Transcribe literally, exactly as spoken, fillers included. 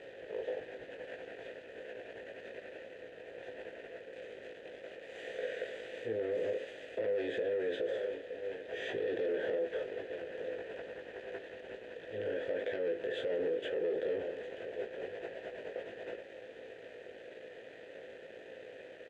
You know, all these areas of shared inner help. You know, if I carried this on, which I will do,